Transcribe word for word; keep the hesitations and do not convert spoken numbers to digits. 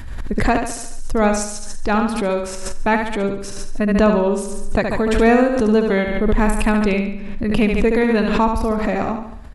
The cuts, thrusts, downstrokes, backstrokes, and doubles that Corchuelo delivered were past counting and came thicker than hops or hail.